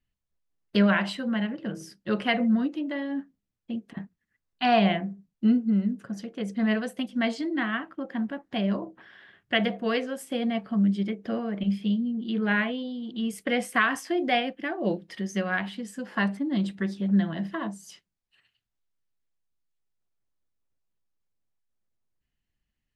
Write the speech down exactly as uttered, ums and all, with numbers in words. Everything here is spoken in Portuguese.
Eu acho maravilhoso. Eu quero muito ainda tentar. É, uhum, com certeza. Primeiro você tem que imaginar, colocar no papel, para depois você, né, como diretor, enfim, ir lá e, e expressar a sua ideia para outros. Eu acho isso fascinante, porque não é fácil.